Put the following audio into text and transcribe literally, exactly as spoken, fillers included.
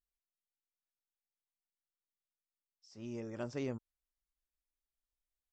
Sí, el Gran Saiyan.